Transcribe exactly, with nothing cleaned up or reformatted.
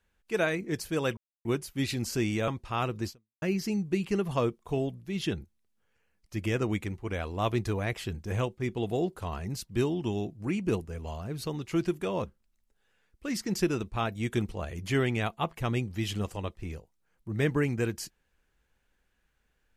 G'day, it's Phil Edwards, Vision C E O. I'm part of this amazing beacon of hope called Vision. Together we can put our love into action to help people of all kinds build or rebuild their lives on the truth of God. Please consider the part you can play during our upcoming Visionathon appeal, remembering that it's